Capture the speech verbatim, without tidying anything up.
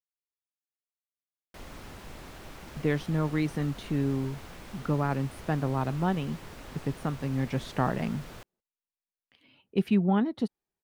There's no reason to go out and spend a lot of money if it's something you're just starting. If you wanted to